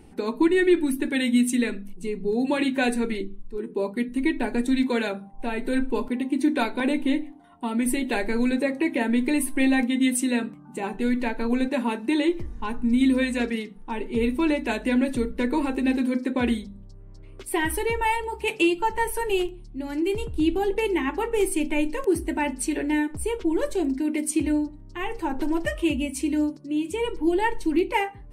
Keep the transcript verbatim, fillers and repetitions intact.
তখনই আমি বুঝতে পেরে গিয়েছিলাম যে বৌমারই কাজ হবে তোর পকেট থেকে টাকা চুরি করা। তাই তোর পকেটে কিছু টাকা রেখে আমি সেই টাকাগুলোতে একটা কেমিক্যাল স্প্রে লাগিয়ে দিয়েছিলাম, যাতে ওই টাকাগুলোতে হাত দিলেই হাত নীল হয়ে যাবে, আর এর ফলে তাতে আমরা চোরটাকেও হাতে নাতে ধরতে পারি। শাশুড়ি মায়ের মুখে এই কথা শুনে নন্দিনী কি বলবে না বলবে সেটাই তো বুঝতে পারছিল না। সে পুরো চমকে উঠেছিল আর থতমত খেয়ে গেছিল। নিজের ভুল আর চুরিটা